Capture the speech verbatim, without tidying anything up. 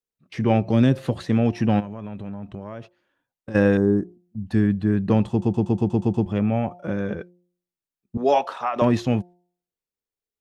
Tu dois en connaître forcément ou tu dois en avoir dans ton entourage, heu, de de d'entre vraiment, heu, work hard, ils sont